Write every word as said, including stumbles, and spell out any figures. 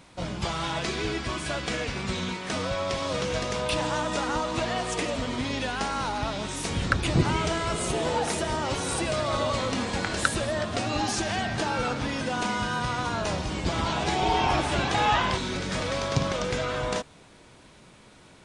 Mariposa técnico, cada vez que me miras, cada sensación se proyecta la vida. Mariposa técnico.